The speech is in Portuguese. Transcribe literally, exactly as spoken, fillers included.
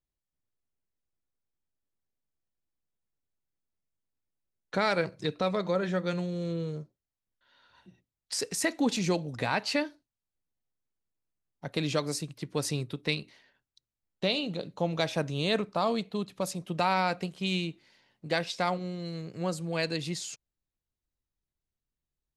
Cara, eu tava agora jogando um. Você curte jogo gacha? Aqueles jogos assim que, tipo assim, tu tem. Tem ga- como gastar dinheiro e tal, e tu, tipo assim, tu dá. Tem que gastar um, umas moedas de